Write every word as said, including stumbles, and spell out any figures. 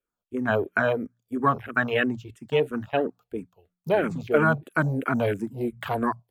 you know, um, you won't have any energy to give and help people. No, and I, and I know that you cannot